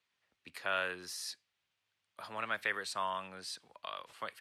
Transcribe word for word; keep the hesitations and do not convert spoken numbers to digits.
because one of my favorite songs, uh,